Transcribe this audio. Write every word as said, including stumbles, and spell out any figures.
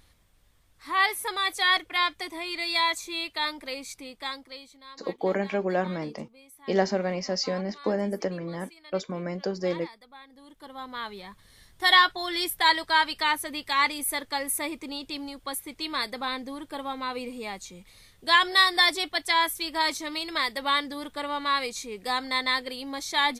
હાલ સમાચાર પ્રાપ્ત થઈ રહ્યા છે કાંકરેજથી. કાંકરેજના ocurren regularmente y las organizaciones pueden determinar los momentos de દબાણ દૂર કરવામાં આવ્યા. થરા પોલીસ, તાલુકા વિકાસ અધિકારી, સર્કલ સહિતની ટીમની ઉપસ્થિતિમાં દબાણ દૂર કરવામાં આવી રહ્યા છે. ગામના અંદાજે પચાસ વીઘા જમીનમાં દબાણ દૂર કરવામાં આવે છે. ગામના નાગરિક મસાજ